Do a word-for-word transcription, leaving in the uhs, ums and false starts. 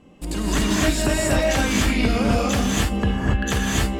To reach the